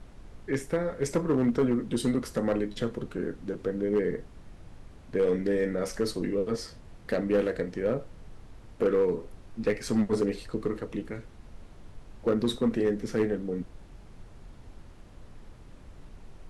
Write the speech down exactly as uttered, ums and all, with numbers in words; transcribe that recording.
Esta, esta pregunta yo, yo siento que está mal hecha porque depende de, de dónde nazcas o vivas, cambia la cantidad, pero ya que somos de México creo que aplica. ¿Cuántos continentes hay en el mundo?